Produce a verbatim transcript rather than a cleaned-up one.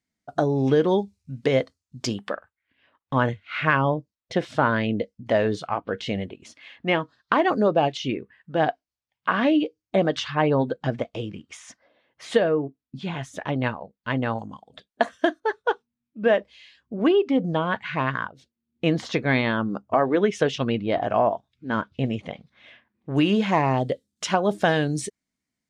a little bit deeper on how to find those opportunities. Now, I don't know about you, but I am a child of the eighties. So yes, I know, I know I'm old, but we did not have Instagram or really social media at all, not anything. We had telephones